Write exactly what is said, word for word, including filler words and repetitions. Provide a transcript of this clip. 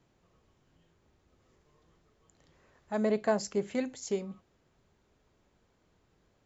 американский фильм семь